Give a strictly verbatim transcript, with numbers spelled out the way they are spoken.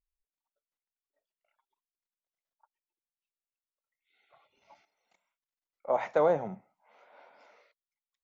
احتواهم.